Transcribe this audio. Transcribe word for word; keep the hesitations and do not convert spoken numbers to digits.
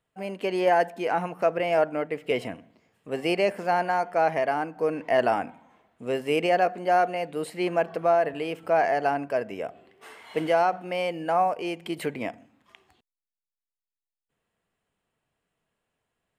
सामीन के लिए आज की अहम खबरें और नोटिफिकेशन। वज़ीर ख़ज़ाना का हैरान कुन ऐलान। वज़ीर आला पंजाब ने दूसरी मरतबा रिलीफ का ऐलान कर दिया। पंजाब में नौ ईद की छुट्टियाँ।